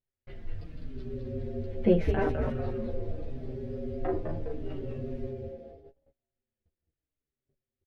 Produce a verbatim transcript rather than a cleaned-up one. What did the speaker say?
Face up.